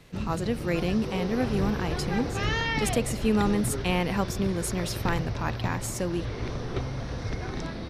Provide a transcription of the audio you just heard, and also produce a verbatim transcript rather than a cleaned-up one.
Positive rating and a review on iTunes. Just takes a few moments and it helps new listeners find the podcast so we